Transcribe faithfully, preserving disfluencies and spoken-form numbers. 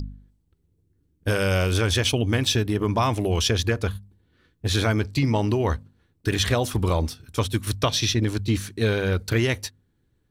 Uh, er zijn zeshonderd mensen die hebben een baan verloren, zesendertig. En ze zijn met tien man door. Er is geld verbrand. Het was natuurlijk een fantastisch innovatief uh, traject.